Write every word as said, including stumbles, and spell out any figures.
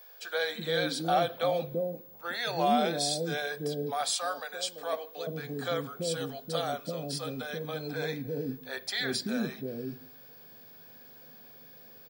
Yesterday is I don't realize that my sermon has probably been covered several times on Sunday, Monday, and Tuesday.